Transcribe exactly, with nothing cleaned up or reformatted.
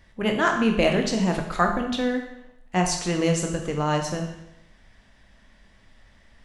"Would it not be better to have a carpenter?" asked Elizabeth Eliza.